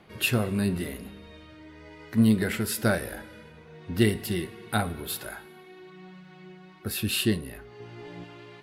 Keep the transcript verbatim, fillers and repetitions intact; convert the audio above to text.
Черный день. Книга шестая. Дети Августа. Посвящение.